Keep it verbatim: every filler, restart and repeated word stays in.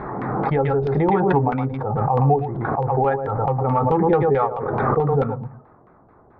qui els escriu és l'humanista, el músic, el poeta, el dramaturg i el teòleg, tots en un.